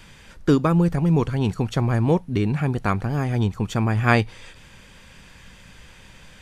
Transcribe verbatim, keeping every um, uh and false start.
Từ ba mươi tháng mười một năm hai nghìn không trăm hai mươi mốt đến hai mươi tám tháng hai năm hai nghìn không trăm hai mươi hai,